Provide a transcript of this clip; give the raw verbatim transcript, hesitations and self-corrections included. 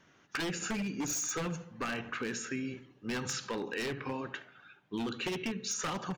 Tracy is served by Tracy Municipal Airport, located south of